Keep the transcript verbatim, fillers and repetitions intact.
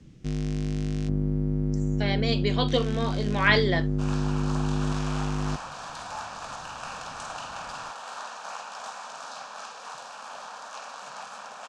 فاهماك، بيحطوا الم... المعلب.